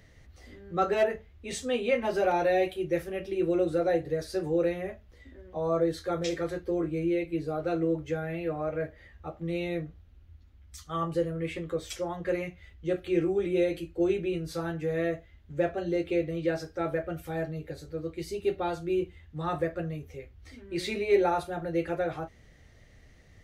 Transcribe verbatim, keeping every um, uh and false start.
मगर इसमें ये नजर आ रहा है कि डेफिनेटली वो लोग ज्यादा एग्रेसिव हो रहे हैं और इसका मेरे ख्याल से तोड़ यही है कि ज्यादा लोग जाएं और अपने आर्म्स एंड एम्युनिशन को स्ट्रॉन्ग करें, जबकि रूल ये है कि कोई भी इंसान जो है वेपन लेके नहीं जा सकता, वेपन फायर नहीं कर सकता। तो किसी के पास भी वहाँ वेपन नहीं थे, इसीलिए लास्ट में आपने देखा था